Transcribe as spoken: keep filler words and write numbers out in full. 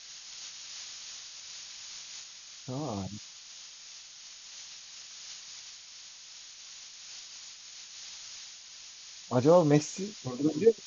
Aa, acaba Messi durdurabiliyor mu?